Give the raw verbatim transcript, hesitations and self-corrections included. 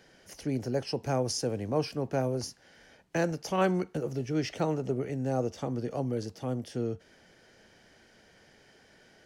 three intellectual powers, seven emotional powers. And the time of the Jewish calendar that we're in now, the time of the Omer, is a time to